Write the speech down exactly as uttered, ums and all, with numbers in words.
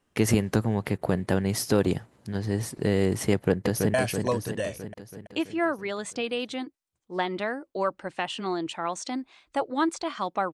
que siento como que cuenta una historia. No sé eh, si de pronto está en If you're a real estate agent, lender, or professional in Charleston that wants to help our